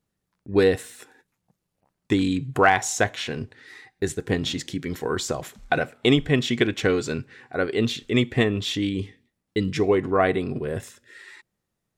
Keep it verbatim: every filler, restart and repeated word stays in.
with the brass section is the pin she's keeping for herself. Out of any pin she could have chosen, out of any pin she enjoyed writing with,